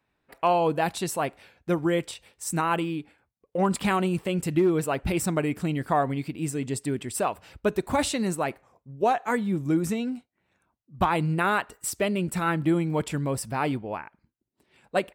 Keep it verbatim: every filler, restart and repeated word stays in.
oh, that's just like the rich, snotty, Orange County thing to do is like pay somebody to clean your car when you could easily just do it yourself. But the question is like, what are you losing by not spending time doing what you're most valuable at? Like,